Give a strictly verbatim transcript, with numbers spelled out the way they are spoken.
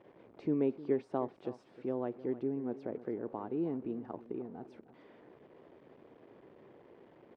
to make yourself just feel like you're doing what's right for your body and being healthy, and that's